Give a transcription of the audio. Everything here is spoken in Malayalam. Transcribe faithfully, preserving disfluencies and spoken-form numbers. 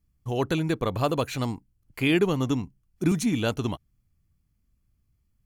ഹോട്ടലിന്റെ പ്രഭാതഭക്ഷണം കേടുവന്നതും രുചിയില്ലാത്തതുമാ.